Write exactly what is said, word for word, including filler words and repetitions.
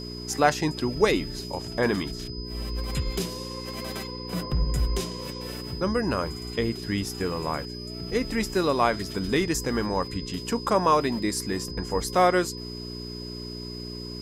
slashing through waves of enemies. Number nine. A three Still Alive. A three Still Alive is the latest MMORPG to come out in this list, and for starters,